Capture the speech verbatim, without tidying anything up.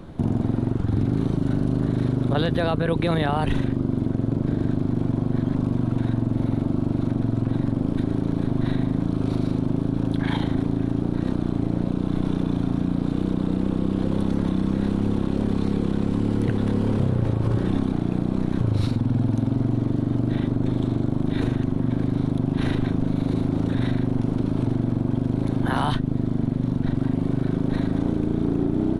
गलत जगह पे रुक गया हूँ यार।